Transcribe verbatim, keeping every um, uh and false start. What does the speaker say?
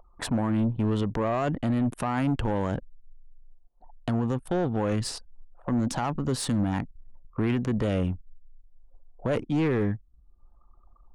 Next morning he was abroad and in fine toilet, and with a full voice from the top of the sumac greeted the day. Wet year